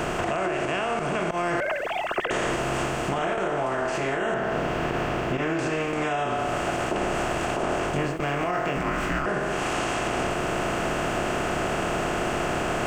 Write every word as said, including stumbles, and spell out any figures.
Alright, now I'm going to mark my other marks here using, uh, using my marking marker.